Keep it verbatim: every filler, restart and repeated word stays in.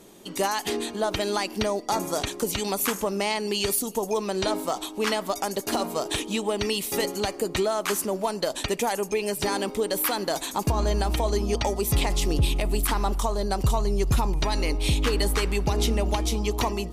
Got loving like no other, cause you my Superman, me your Superwoman lover. We never undercover, you and me fit like a glove. It's no wonder they try to bring us down and put us under. I'm falling, I'm falling, you always catch me. Every time I'm calling, I'm calling, you come running. Haters, they be watching and watching, you call me